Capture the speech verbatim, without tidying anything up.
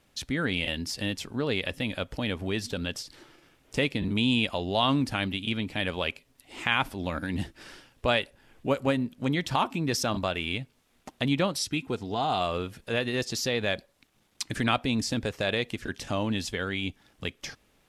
experience. And it's really, I think, a point of wisdom that's taken me a long time to even kind of like half learn. But what, when when you're talking to somebody and you don't speak with love, that is to say that if you're not being sympathetic, if your tone is very like